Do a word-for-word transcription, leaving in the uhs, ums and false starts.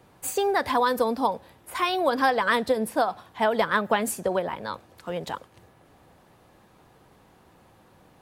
新的台湾总统蔡英文他的两岸政策还有两岸关系的未来呢？郝院长。